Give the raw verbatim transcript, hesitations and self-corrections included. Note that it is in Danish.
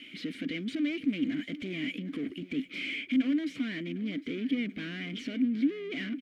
for dem, som ikke mener, at det er en god idé. Han understreger nemlig, at det ikke bare sådan lige er